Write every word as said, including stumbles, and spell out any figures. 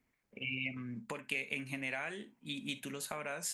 Em, porque en general, y, y tú lo sabrás,